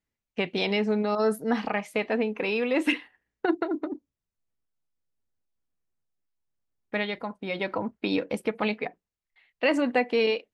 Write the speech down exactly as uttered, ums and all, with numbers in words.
que tienes unos, unas recetas increíbles, pero yo confío, yo confío. Es que ponle cuidado. Resulta que